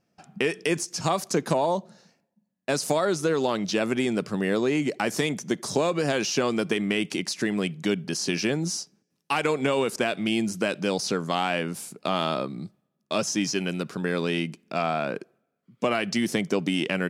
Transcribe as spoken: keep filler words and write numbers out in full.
it, it's tough to call. As far as their longevity in the Premier League, I think the club has shown that they make extremely good decisions. I don't know if that means that they'll survive um, a season in the Premier League, uh, but I do think they'll be entertaining